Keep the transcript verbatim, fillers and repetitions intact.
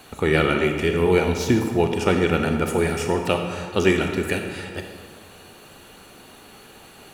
a jelenlétéről, olyan szűk volt és annyira nem befolyásolta az életüket.